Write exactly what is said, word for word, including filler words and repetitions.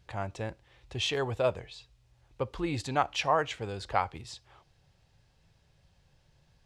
content to share with others. But please do not charge for those copies.